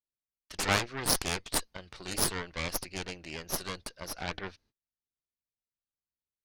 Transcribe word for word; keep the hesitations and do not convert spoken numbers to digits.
The driver escaped and police are investigating the incident as aggravated